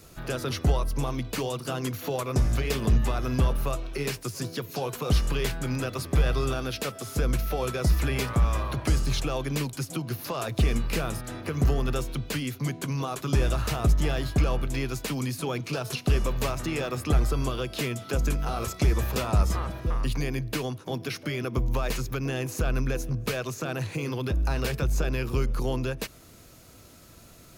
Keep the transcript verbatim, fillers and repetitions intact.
Dass ein Sportsmann mit Goldrang ihn fordern will. Und weil ein Opfer ist, das sich Erfolg verspricht, nimmt er das Battle an, anstatt dass er mit Vollgas flieht. Du bist nicht schlau genug, dass du Gefahr erkennen kannst. Kein Wunder, dass du Beef mit dem Mathelehrer hast. Ja, ich glaube dir, dass du nie so ein Klassenstreber warst. Ja, das langsamere Kind, das den Alleskleber fraß. Ich nenne ihn dumm und der Spinner beweist es, wenn er in seinem letzten Battle seine Hinrunde einreicht als seine Rückrunde.